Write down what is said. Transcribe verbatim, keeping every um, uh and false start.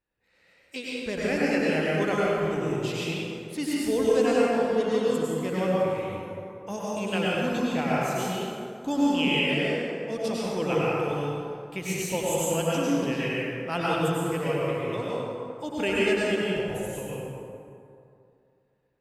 E per rendere ancora più dolci si spolverano dello zucchero a velo, o in alcuni casi con miele o cioccolato, che si possono aggiungere allo zucchero a velo o prendere il posto.